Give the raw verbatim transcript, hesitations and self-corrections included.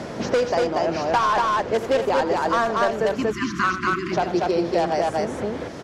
Steht ein neuer Staat, es wird ja alles anders, es gibt sich wirtschaftliche Interessen.